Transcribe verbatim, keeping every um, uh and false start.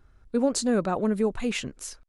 We want to know about one of your patients.